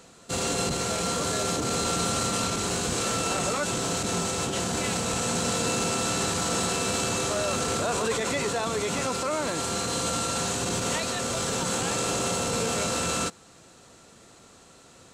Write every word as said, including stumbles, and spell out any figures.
Wat ik herken is eigenlijk, ik herken nog tranen.